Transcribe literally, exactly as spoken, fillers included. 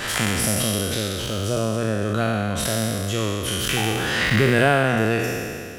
Zarządzania programem Stanu Oddziału Lotniskiego Generalnej Dyrekcji